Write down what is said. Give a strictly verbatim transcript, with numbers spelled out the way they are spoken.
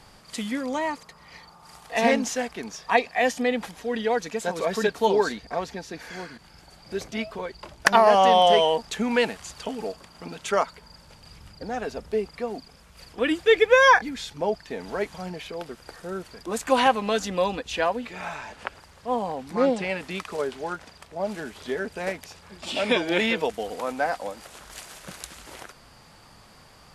to your left. Ten seconds. I estimated for forty yards. I guess That's I was pretty I said close. forty. I was going to say forty. This decoy, I mean, oh. that didn't take two minutes total from the truck. And that is a big goat. What do you think of that? You smoked him right behind the shoulder. Perfect. Let's go have a Muzzy moment, shall we? God. Oh, man. Montana decoys worked wonders, Jared. Thanks. Unbelievable on that one.